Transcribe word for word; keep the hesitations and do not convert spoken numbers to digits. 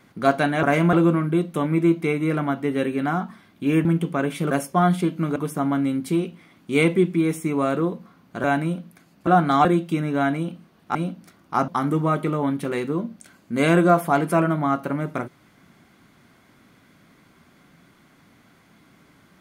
గత నెల ప్రైమరీ నుండి తొమ్మిది తేదీల మధ్య జరిగిన ఏడు పరీక్షల రెస్పాన్స్ షీట్ ను సంబంధించి ఏపీపీఎస్సీ వారు కానీ నారీకిని గాని అందుబాటులో ఉంచలేదు. నేరుగా ఫలితాలను మాత్రమే